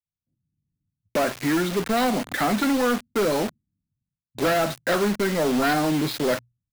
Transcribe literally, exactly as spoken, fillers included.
But here's the problem. Content-aware fill grabs everything around the select